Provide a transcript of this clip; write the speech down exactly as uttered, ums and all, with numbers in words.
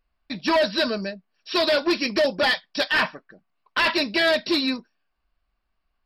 George Zimmerman so that we can go back to Africa. I can guarantee you